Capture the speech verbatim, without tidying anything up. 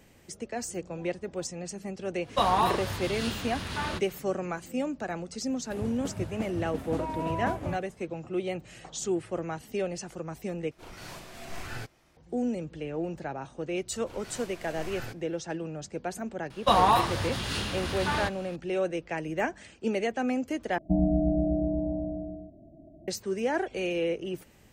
se convierte pues en ese centro de referencia, de formación para muchísimos alumnos que tienen la oportunidad, una vez que concluyen su formación, esa formación de un empleo, un trabajo. De hecho, ocho de cada diez de los alumnos que pasan por aquí, por el P G P, encuentran un empleo de calidad inmediatamente tras estudiar eh, y